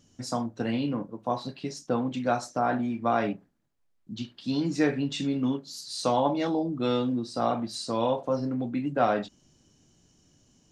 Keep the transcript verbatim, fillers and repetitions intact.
começar um treino, eu faço a questão de gastar ali, vai, de quinze a vinte minutos só me alongando, sabe? Só fazendo mobilidade.